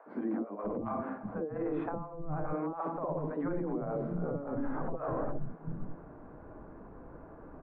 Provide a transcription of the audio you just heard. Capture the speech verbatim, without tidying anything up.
The Sham and Master of the Universe. Uh, well,